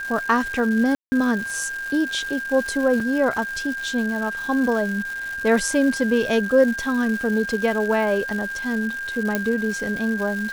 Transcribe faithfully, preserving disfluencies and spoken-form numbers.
for after many months, each equal to a year of teaching and of humbling, there seemed to be a good time for me to get away and attend to my duties in England.